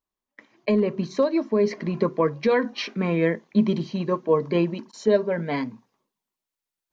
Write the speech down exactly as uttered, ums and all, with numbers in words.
El episodio fue escrito por George Meyer y dirigido por David Silverman.